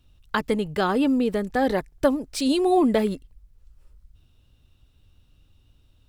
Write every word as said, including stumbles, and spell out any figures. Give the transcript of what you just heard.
అతని గాయం మీదంతా రక్తం, చీము ఉండాయి.